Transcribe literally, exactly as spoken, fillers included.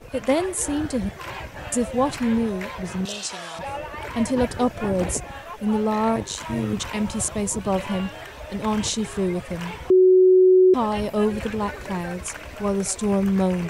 It then seemed to him as if what he knew was not enough, and he looked upwards in the large, huge, empty space above him, and on she flew with him, high over the black clouds, while the storm moaned